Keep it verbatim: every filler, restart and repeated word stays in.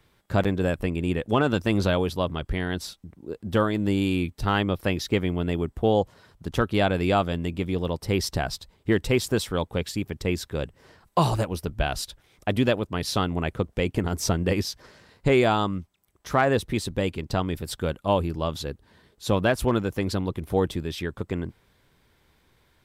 cut into that thing and eat it. One of the things I always loved my parents, during the time of Thanksgiving when they would pull the turkey out of the oven, they give you a little taste test. Here, taste this real quick, see if it tastes good. Oh, that was the best. I do that with my son when I cook bacon on Sundays. Hey, um, try this piece of bacon. Tell me if it's good. Oh, he loves it. So that's one of the things I'm looking forward to this year, cooking